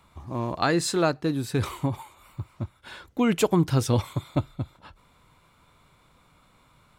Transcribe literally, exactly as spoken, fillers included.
어, 아이스 라떼 주세요. 꿀 조금 타서.